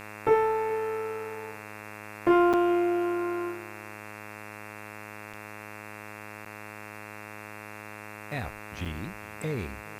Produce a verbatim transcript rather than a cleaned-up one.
F G A